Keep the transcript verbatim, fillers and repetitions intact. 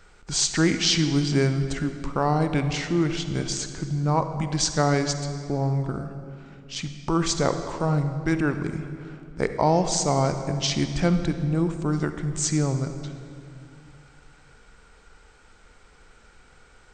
The strait she was in through pride and shrewishness could not be disguised longer. She burst out crying bitterly. They all saw it, and she attempted no further concealment.